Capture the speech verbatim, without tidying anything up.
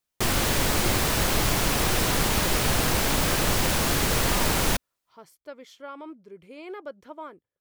हस्तविश्रामं दृढेन बद्धवान्।